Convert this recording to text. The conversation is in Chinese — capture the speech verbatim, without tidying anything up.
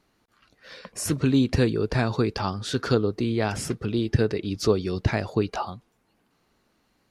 斯普利特犹太会堂是克罗地亚斯普利特的一座犹太会堂。